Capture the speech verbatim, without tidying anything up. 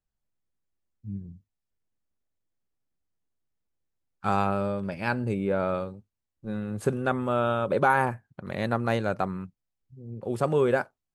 Ừ. Ờ, mẹ anh thì ờ, ừ, sinh năm uh, bảy ba, mẹ năm nay là tầm u sáu mươi đó.